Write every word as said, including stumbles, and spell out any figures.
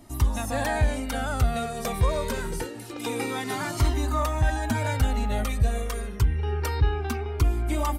Say no, lose your focus. You are not typical, you're not an ordinary girl. You are